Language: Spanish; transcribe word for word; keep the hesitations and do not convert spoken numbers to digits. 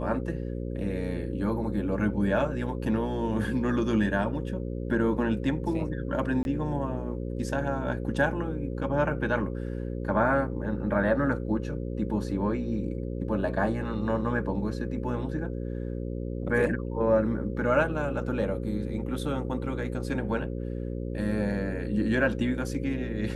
antes, eh, yo como que lo repudiaba, digamos que no, no lo toleraba mucho, pero con el tiempo como Sí. que aprendí como a quizás a escucharlo y capaz de respetarlo. Capaz, en, en realidad no lo escucho, tipo si voy tipo en la calle no, no, no me pongo ese tipo de música, Ok. pero, al- pero ahora la, la tolero, que incluso encuentro que hay canciones buenas. Eh, yo, yo era el típico así que